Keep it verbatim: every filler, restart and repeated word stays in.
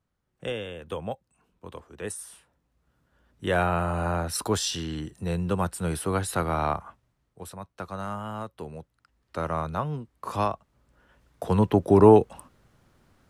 えー、どうもポトフです。いやー少し年度末の忙しさが収まったかなと思ったら、なんかこのところ